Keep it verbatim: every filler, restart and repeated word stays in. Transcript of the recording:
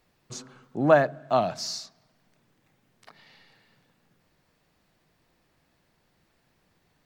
let us.